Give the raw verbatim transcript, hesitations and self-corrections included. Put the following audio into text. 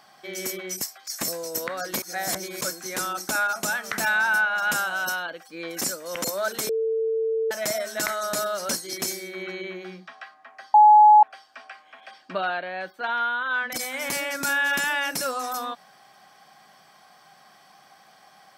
होली पहली खुशियों का भंडार की झोली भर लो जी। बरसाने में दो